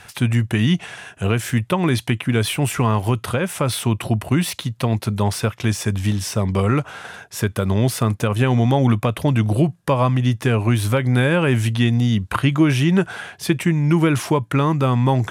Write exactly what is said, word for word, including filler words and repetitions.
du pays, réfutant les spéculations sur un retrait face aux troupes russes qui tentent d'encercler cette ville symbole. Cette annonce intervient au moment où le patron du groupe paramilitaire russe Wagner, Evgeny Prigojine, s'est une nouvelle fois plaint d'un manque